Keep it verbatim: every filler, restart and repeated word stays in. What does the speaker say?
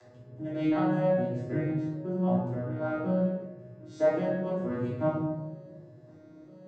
Many a happy experience with long-term habit. Second, look where he comes.